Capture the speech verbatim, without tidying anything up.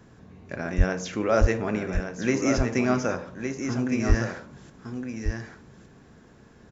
ya lah ya lah true lah save money but let's eat something else ah hungry sia hungry sia